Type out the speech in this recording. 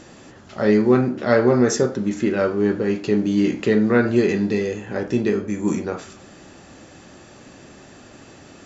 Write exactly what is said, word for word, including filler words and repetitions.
I want I want myself to be fit ah whereby can be can run here and there I think that will be good enough